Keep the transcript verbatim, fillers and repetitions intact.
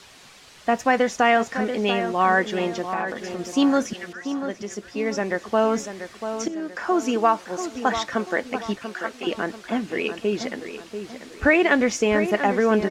That's why their styles come in a large range of fabrics, from seamless universal that disappears under clothes to cozy waffles plush comfort that keep you comfy on every occasion. Parade understands that everyone